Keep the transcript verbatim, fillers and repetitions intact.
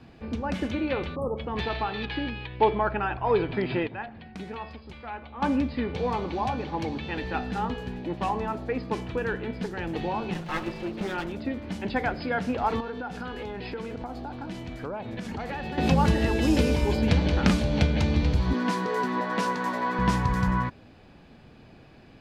If you like the video, throw it a thumbs up on YouTube. Both Mark and I always appreciate that. You can also subscribe on YouTube or on the blog at humble mechanic dot com. You can follow me on Facebook, Twitter, Instagram, the blog, and obviously here on YouTube. And check out C R P automotive dot com and show me the parts dot com. Correct. All right, guys, thanks for watching, and we will see you next time.